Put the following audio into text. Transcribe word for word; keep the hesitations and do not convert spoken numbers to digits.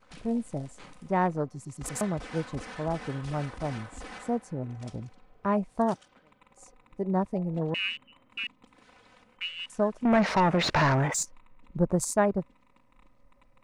Princess, dazzled to see so much riches collected in one place, said to Aladdin, I thought that nothing in the world sold my father's palace, but the sight of